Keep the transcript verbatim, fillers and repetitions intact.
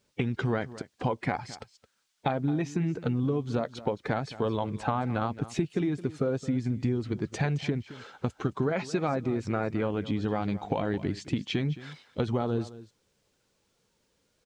Incorrect Podcast. I've listened and loved Zach's podcast for a long time now, particularly as the first season deals with the tension of progressive ideas and ideologies around inquiry-based teaching, as well as